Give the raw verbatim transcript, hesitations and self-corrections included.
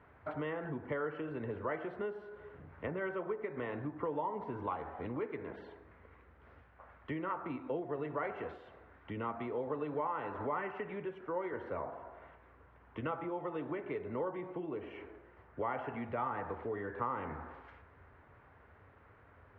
man who perishes in his righteousness, and there is a wicked man who prolongs his life in wickedness. Do not be overly righteous. Do not be overly wise. Why should you destroy yourself? Do not be overly wicked, nor be foolish. Why should you die before your time?